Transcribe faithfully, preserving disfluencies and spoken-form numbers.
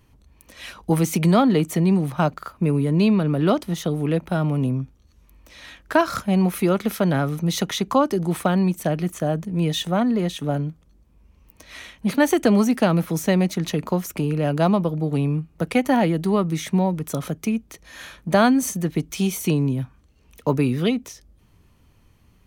ובסגנון ליצני מובהק, מעוינים, מלמלות ושרבולי פעמונים. כך הן מופיעות לפניו, משקשקות את גופן מצד לצד, מישבן לישבן. נכנסת המוזיקה המפורסמת של צ'ייקובסקי לאגם הברבורים, בקטע הידוע בשמו בצרפתית, דאנס דה פטי סיגנה, או בעברית,